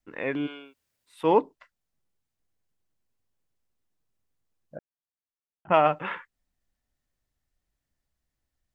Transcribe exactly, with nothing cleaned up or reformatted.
الصوت.